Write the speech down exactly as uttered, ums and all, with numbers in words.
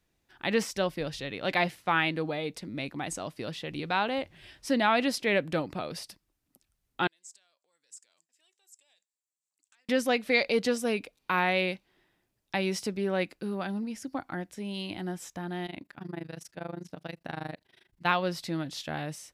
I just still feel shitty. Like I find a way to make myself feel shitty about it. So now I just straight up don't post on Insta or Visco. I feel like that's good. I just like fear it just like I I used to be like, ooh, I'm gonna be super artsy and aesthetic on my Visco and stuff like that. That was too much stress.